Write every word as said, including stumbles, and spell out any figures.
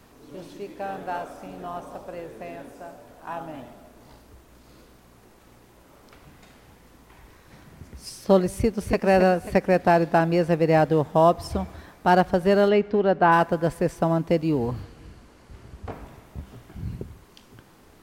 justificando assim nossa presença. Amém. Solicito o secretário da mesa, vereador Robson, para fazer a leitura da ata da sessão anterior.